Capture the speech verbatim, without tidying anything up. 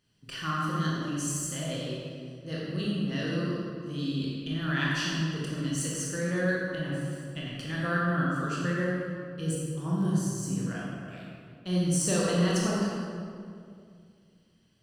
confidently say that we know the interaction between a sixth grader and a f and a kindergartner or a first grader is almost zero. And so and that's why